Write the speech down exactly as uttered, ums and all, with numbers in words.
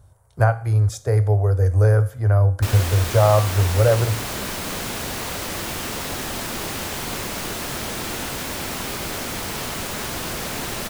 not being stable where they live, you know, because of their jobs or whatever.